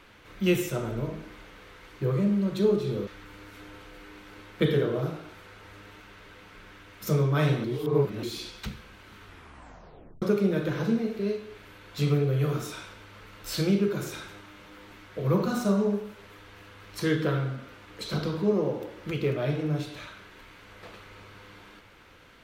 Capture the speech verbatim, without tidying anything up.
イエス様の予言の成就をペテロはその前に動き出し、その時になって初めて自分の弱さ、罪深さ、愚かさを痛感したところを見てまいりました。